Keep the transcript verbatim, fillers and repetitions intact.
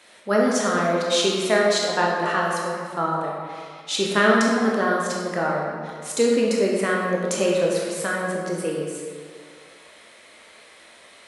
When attired, she searched about the house for her father. She found him at last in the garden, stooping to examine the potatoes for signs of disease.